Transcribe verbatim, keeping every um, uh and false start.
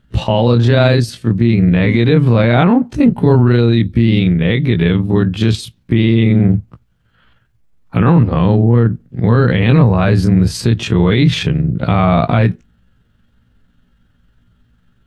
apologize for being negative. Like, I don't think we're really being negative. We're just being, I don't know, we're we're analyzing the situation. Uh, I